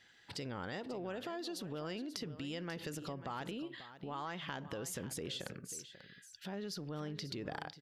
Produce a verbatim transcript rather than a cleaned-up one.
acting on it, but what if I was just willing to be in my physical body while I had those sensations? If I was just willing to do that,